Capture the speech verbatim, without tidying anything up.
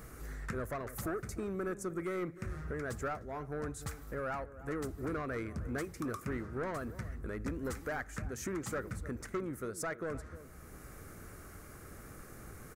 In the final fourteen minutes of the game, during that drought, Longhorns, they were out. They were, went on a nineteen to three run, and they didn't look back. The shooting struggles continue for the Cyclones.